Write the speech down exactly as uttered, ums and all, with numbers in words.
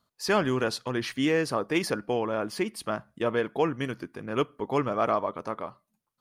Sealjuures oli Chiesa teisel poolajal seitsme ja veel kolm minutit enne lõppu kolme väravaga taga.